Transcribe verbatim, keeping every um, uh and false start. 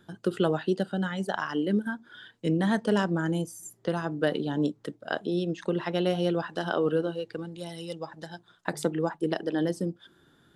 طفلة وحيدة، فأنا عايزة أعلّمها إنها تلعب مع ناس، تلعب يعني تبقى إيه، مش كل حاجة ليها هي لوحدها أو الرياضة هي كمان ليها هي لوحدها، هاكسب لوحدي، لأ ده أنا لازم